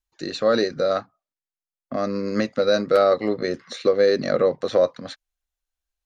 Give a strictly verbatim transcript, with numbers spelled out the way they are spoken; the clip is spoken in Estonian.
valida on mitmed N B A klubid Sloveenia Euroopas vaatamas.